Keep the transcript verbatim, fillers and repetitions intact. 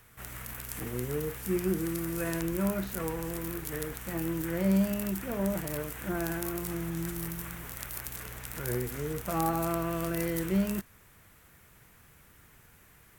If you and your soldiers can drink your health round, for if all living